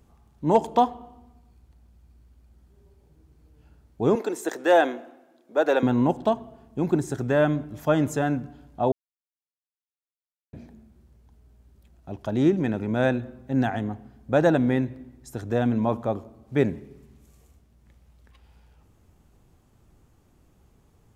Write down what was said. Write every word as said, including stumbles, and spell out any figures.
نقطة، ويمكن استخدام بدلا من النقطة يمكن استخدام الفاين ساند أو القليل من الرمال الناعمة بدلا من استخدام الماركر بن.